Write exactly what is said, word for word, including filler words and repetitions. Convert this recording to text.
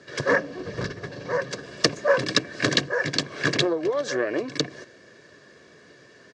Well, it was running.